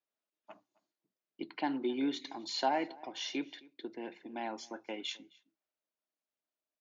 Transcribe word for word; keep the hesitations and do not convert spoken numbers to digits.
It can be used on site or shipped to the female's location.